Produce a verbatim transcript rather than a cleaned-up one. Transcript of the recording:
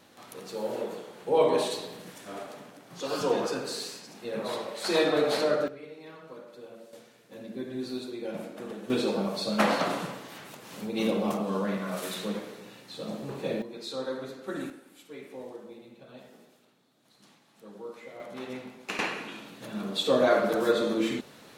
It's all of August. Summer's over. It's, it's, yeah, it's a sad way to start the meeting out, but uh, and the good news is we got a little drizzle outside, and we need a lot more rain, obviously. So, okay, we'll get started with a pretty straightforward meeting tonight. It's a workshop meeting, and we'll start out with the resolution.